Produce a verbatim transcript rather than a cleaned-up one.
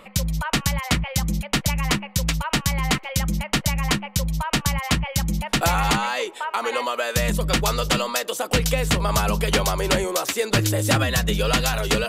Ay, a mí no me hable de eso, que cuando te lo meto saco el queso. Mamá, lo que yo, mami, no hay uno haciendo el C. Si a Benati yo lo agarro, yo le